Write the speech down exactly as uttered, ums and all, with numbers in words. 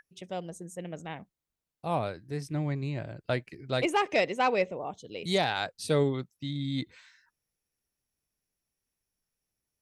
feature film that's in cinemas now? Oh, there's nowhere near. Like, like is that good? Is that worth a watch at least? Yeah. So the